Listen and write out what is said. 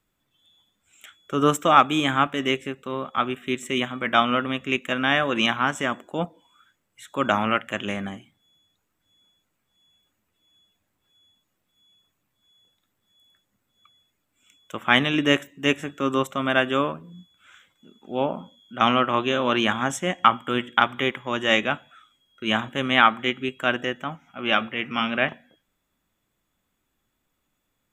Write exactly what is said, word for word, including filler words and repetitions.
तो दोस्तों अभी यहाँ पे देख सकते हो, अभी फिर से यहाँ पे डाउनलोड में क्लिक करना है और यहाँ से आपको इसको डाउनलोड कर लेना है। तो फाइनली देख देख सकते हो दोस्तों मेरा जो वो डाउनलोड हो गया और यहाँ से अपडेट अपडेट हो जाएगा। तो यहाँ पे मैं अपडेट भी कर देता हूँ, अभी अपडेट मांग रहा है।